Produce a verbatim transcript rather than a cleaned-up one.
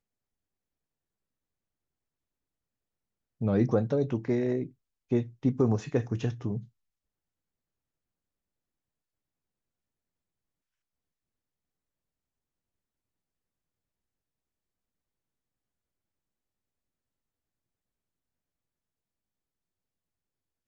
No, y cuéntame tú qué, qué tipo de música escuchas tú.